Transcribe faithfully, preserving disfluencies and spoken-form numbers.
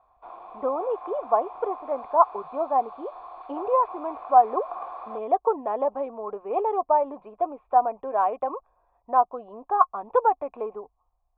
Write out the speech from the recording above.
ధోనికి vice ప్రెసిడెంట్గా ఉద్యోగానికి India cements వాళ్ళు నెలకు నలభై మూడు వేల రూపాయలు జీతం ఇస్తామంటూ రాయటం నాకు ఇంకా అంతుబట్టట్లేదు.